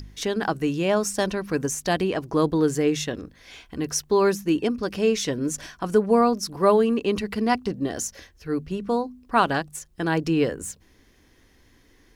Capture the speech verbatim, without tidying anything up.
of the Yale Center for the Study of Globalization and explores the implications of the world's growing interconnectedness through people, products, and ideas.